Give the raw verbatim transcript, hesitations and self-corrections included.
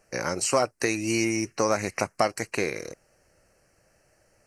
Anzoátegui, todas estas partes que